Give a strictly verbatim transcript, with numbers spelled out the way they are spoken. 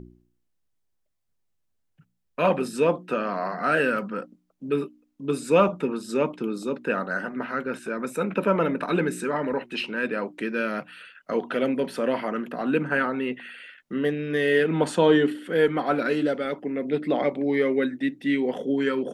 اه بالظبط. آه آية ب... ب... بالظبط بالظبط بالظبط، يعني اهم حاجه السباحه. بس انت فاهم، انا متعلم السباحه ما روحتش نادي او كده او الكلام ده. بصراحه انا متعلمها يعني من المصايف مع العيله بقى. كنا بنطلع ابويا ووالدتي واخويا